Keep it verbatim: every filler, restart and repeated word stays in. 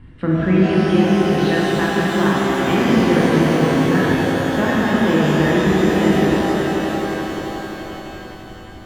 From premium games to just after class and enjoy start by paying thirty percent.